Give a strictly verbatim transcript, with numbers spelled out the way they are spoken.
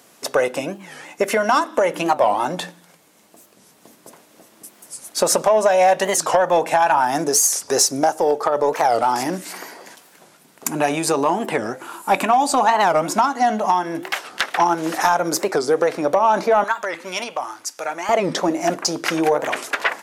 it's breaking. If you're not breaking a bond, so suppose I add to this carbocation, this, this methyl carbocation, and I use a lone pair, I can also have atoms not end on, on atoms because they're breaking a bond. Here I'm not breaking any bonds, but I'm adding to an empty p orbital.